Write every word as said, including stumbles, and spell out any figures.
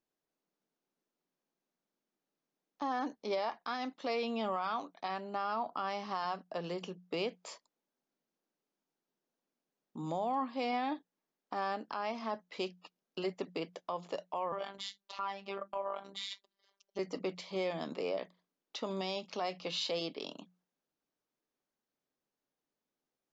And yeah, I'm playing around, and now I have a little bit more here, and I have picked a little bit of the orange, tiger orange, a little bit here and there to make like a shading.